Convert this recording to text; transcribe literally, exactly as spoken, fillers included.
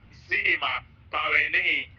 Sima, par ini